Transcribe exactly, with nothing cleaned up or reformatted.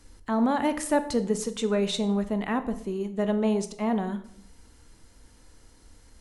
Alma accepted the situation with an apathy that amazed Anna.